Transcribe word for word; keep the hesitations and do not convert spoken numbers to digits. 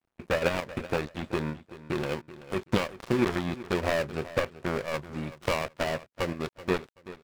that out because you can, you know, it's not clear. You still have the texture of the crosshatch from the stick